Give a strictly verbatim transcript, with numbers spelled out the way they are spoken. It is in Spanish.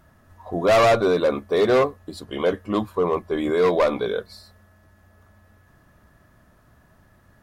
Jugaba de delantero y su primer club fue Montevideo Wanderers.